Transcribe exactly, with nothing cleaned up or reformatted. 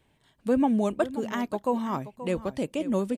với mong muốn bất cứ ai có câu hỏi đều có thể kết nối với